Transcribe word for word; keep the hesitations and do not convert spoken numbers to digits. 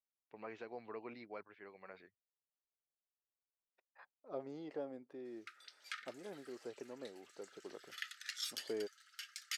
Por más que sea con brócoli, igual prefiero comer así. A mí realmente, a mí realmente, tú sabes que no me gusta el chocolate. No sé,